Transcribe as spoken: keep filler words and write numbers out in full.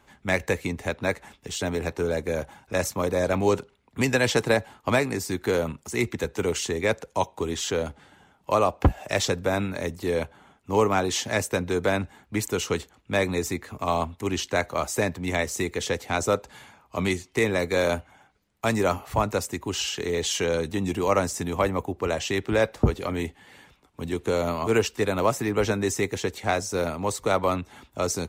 megtekinthetnek, és remélhetőleg lesz majd erre mód. Minden esetre, ha megnézzük az épített örökséget, akkor is alap esetben egy normális esztendőben biztos, hogy megnézik a turisták a Szent Mihály székesegyházat, ami tényleg annyira fantasztikus és gyönyörű aranyszínű hagymakupolás épület, hogy ami mondjuk a Vörös téren a Vaszilij Blazsendej székesegyház Moszkvában, az